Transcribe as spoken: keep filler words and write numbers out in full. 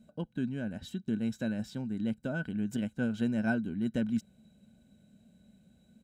obtenu à la suite de l'installation des lecteurs et le directeur général de l'établissement